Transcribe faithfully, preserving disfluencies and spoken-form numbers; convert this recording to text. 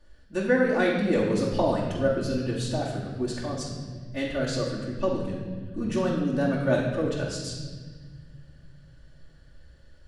The very idea was appalling to Representative Stafford of Wisconsin, anti-suffrage Republican, who joined in the Democratic protests.